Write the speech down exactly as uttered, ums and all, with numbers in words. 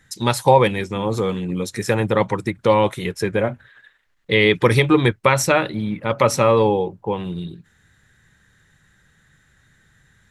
más jóvenes, ¿no? Son los que se han enterado por TikTok y etcétera. Eh, por ejemplo, me pasa y ha pasado con